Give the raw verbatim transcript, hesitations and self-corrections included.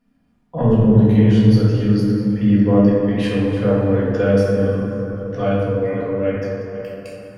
Auto-publications that used to be body picture felt like tests in a title rewriting.